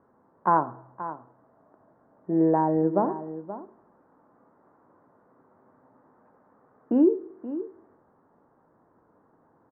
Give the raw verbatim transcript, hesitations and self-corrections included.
A. L'alba y